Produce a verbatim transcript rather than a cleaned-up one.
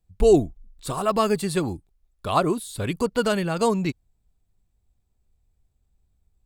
అబ్బో! చాలా బాగా చేసావు. కారు సరికొత్తదానిలాగా ఉంది!